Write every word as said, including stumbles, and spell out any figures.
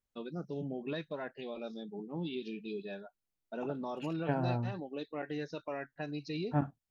तो ना, तो वो मुगलाई पराठे वाला मैं बोल रहा हूँ, ये रेडी हो जाएगा। और अगर नॉर्मल अच्छा। रखना है, मुगलाई पराठे जैसा पराठा नहीं चाहिए, हाँ